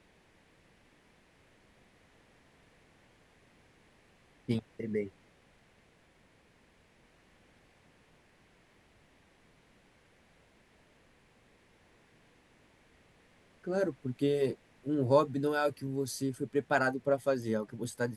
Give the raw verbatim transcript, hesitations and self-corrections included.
Sim, sei bem. Claro, porque um hobby não é algo que você foi preparado para fazer, é algo que você está